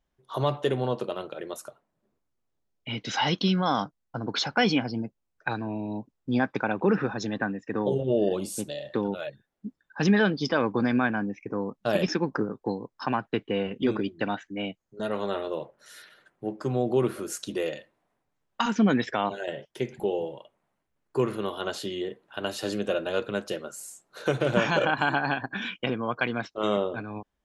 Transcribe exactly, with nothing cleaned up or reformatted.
ハマってるものとかなんかありますか？えっと、最近は、あの、僕、社会人始め、あのーになってからゴルフ始めたんですけど、おー、いいっえっすね。と、はい。始めたの自体はごねんまえなんですけど、はい。最近すごく、こう、ハマってて、よく行ってうん。ますね。なるほど、なるほど。僕もゴルフ好きで、あ、そうなんですか？はい。結構、ゴルフの話、話し始めたら長くなっちゃいます。いや、でもわかります。うん。あの、